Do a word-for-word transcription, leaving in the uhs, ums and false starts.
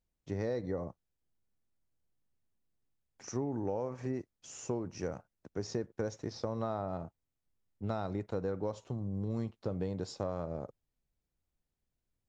De reggae, ó. True Love Soldier. Depois você presta atenção na, na letra dela. Eu gosto muito também dessa,